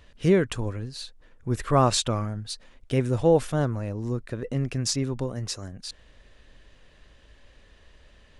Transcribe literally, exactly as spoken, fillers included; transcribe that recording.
Here Torres, with crossed arms, gave the whole family a look of inconceivable insolence.